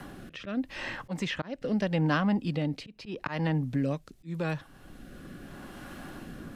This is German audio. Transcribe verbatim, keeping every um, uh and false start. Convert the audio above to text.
Deutschland. Und sie schreibt unter dem Namen Identity einen Blog über